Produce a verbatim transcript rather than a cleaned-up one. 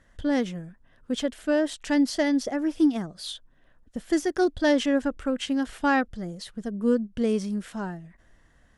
pleasure, which at first transcends everything else, the physical pleasure of approaching a fireplace with a good blazing fire.